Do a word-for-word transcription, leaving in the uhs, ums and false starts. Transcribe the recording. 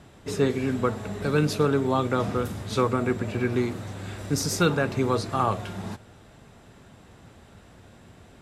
Sacred, but eventually walked after Zordon repeatedly insisted that he was out.